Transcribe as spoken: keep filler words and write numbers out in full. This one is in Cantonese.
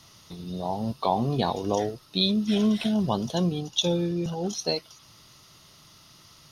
元朗港油路邊邊間雲吞麵最好食